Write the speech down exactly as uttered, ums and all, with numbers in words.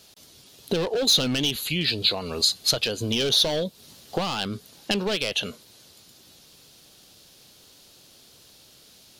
There are also many fusion genres, such as neo-soul, grime, and reggaeton.